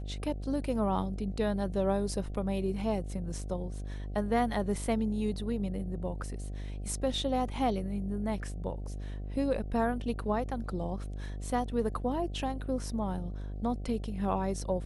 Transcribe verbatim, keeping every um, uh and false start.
She kept looking around, in turn at the rows of pomaded heads in the stalls, and then at the semi-nude women in the boxes, especially at Helen in the next box, who, apparently quite unclothed, sat with a quiet tranquil smile, not taking her eyes off